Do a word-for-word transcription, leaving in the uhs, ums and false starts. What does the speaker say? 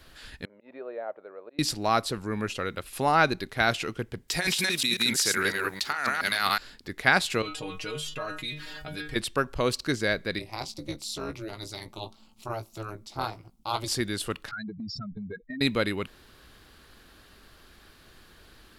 Immediately after the release, lots of rumors started to fly that DeCastro could potentially be considering a retirement. Now, DeCastro told Joe Starkey of the Pittsburgh Post-Gazette that he has to get surgery on his ankle for a third time. Obviously, this would kind of be something that anybody would